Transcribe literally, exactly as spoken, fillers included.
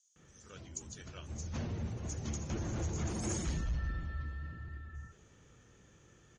رادیو تهران.